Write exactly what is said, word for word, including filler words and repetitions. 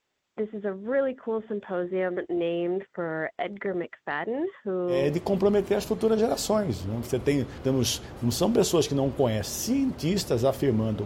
This is a really cool symposium named for Edgar McFadden, who... É de comprometer as futuras gerações. Né? Você tem, temos, não são pessoas que não conhecem, cientistas afirmando